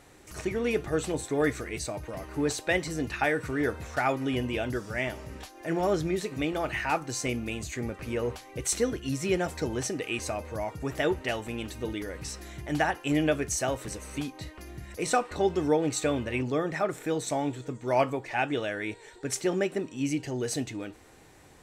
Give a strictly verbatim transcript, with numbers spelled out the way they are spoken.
Clearly a personal story for Aesop Rock, who has spent his entire career proudly in the underground. And while his music may not have the same mainstream appeal, it's still easy enough to listen to Aesop Rock without delving into the lyrics, and that in and of itself is a feat. Aesop told the Rolling Stone that he learned how to fill songs with a broad vocabulary, but still make them easy to listen to and